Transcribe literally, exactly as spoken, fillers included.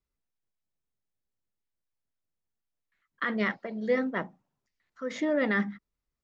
อันเนี้ยเป็นเรื่องแบบเขาชื่อเลยนะ